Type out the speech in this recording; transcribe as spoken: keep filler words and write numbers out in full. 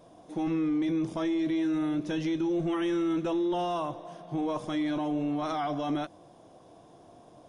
من خير تجدوه عند الله هو خيرا وأعظم